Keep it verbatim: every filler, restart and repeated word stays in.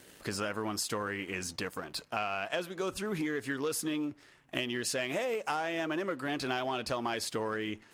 because everyone's story is different. Uh, as we go through here, if you're listening and you're saying, hey, I am an immigrant and I want to tell my story,